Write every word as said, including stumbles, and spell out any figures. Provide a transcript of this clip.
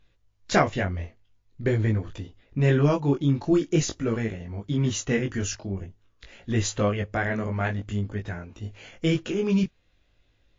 Ciao fiamme, benvenuti nel luogo in cui esploreremo i misteri più oscuri, le storie paranormali più inquietanti e i crimini